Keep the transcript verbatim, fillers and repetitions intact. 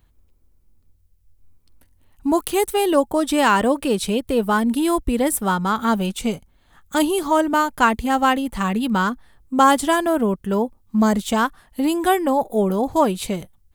મુખ્યત્વે લોકો જે આરોગે છે તે વાનગીઓ પીરસવામાં આવે છે. અહીં હૉલમાં કાઠિયાવાડી થાળીમાં બાજરાનો રોટલો, મરચાં, રીંગણનો ઓળો હોય છે.